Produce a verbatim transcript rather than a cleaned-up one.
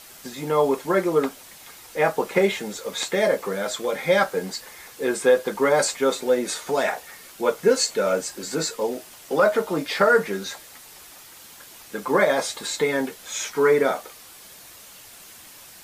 As you know, with regular applications of static grass, what happens is that the grass just lays flat. What this does is this electrically charges the grass to stand straight up.